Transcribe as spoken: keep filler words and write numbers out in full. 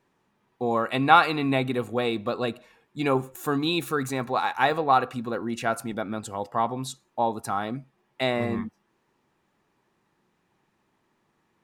or, and not in a negative way, but like, you know, for me, for example, I, I have a lot of people that reach out to me about mental health problems all the time. And mm-hmm.